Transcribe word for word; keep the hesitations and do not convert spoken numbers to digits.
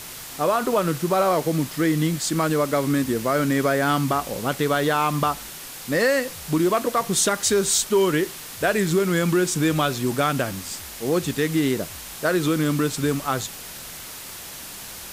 abantu bano tubalabako mu training simanyi wa government evaayo nebayamba oba tebayamba naye buli batuka ku success story that is when we embrace them as Ugandans oba okitegeera that is when we embrace them as